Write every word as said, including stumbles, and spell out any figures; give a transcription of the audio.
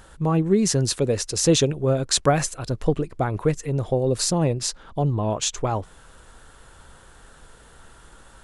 My reasons for this decision were expressed at a public banquet in the Hall of Science on March twelfth.